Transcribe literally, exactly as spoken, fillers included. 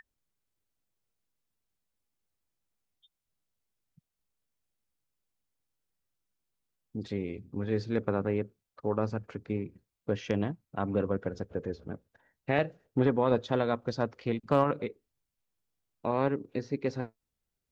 जी, मुझे इसलिए पता था ये थोड़ा सा ट्रिकी क्वेश्चन है, आप गड़बड़ कर सकते थे इसमें। खैर, मुझे बहुत अच्छा लगा आपके साथ खेलकर, और और इसी के साथ